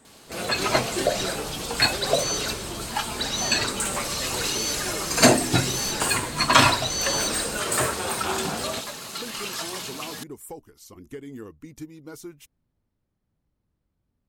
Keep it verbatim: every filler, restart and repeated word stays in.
Allows you to focus on getting your B two B message